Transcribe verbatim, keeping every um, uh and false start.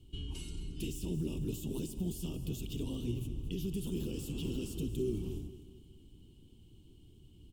Tes semblables sont responsables de ce qui leur arrive, et je détruirai ce qu'il reste d'eux.